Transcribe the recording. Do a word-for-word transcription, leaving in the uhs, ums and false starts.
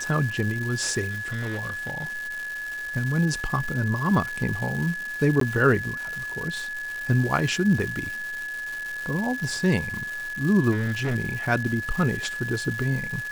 That's how Jimmy was saved from the waterfall. And when his papa and mama came home, they were very glad, of course. And why shouldn't they be? But all the same, Lulu and Jimmy had to be punished for disobeying.